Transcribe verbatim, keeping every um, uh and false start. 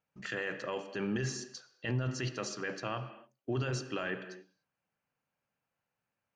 kräht auf dem Mist, ändert sich das Wetter oder es bleibt.